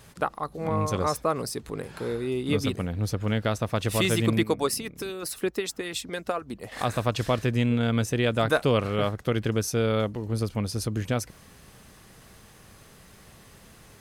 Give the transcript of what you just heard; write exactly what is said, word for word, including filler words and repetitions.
Da, acum asta nu se pune, că e, e nu bine. Se pune, nu se pune, că asta face parte Fizic din... Fizic un pic obosit, sufletește și mental bine. Asta face parte din meseria de actor. Da. Actorii trebuie să, cum să spun, să se obișnuiască